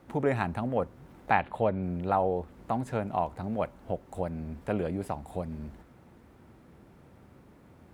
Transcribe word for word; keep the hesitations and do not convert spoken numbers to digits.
ผู้บริหารทั้งหมดแปดคนเราต้องเชิญออกทั้งหมดหกคนจะเหลืออยู่สองคน